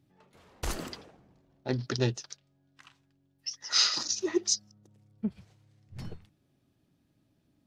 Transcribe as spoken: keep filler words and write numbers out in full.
Ай, блядь. Блядь.